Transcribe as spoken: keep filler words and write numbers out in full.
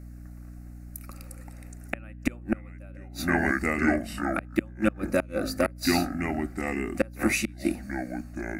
And I don't know what that is. Know what that is. I don't know what that is. That's don't know what that is. That's for Sheezy.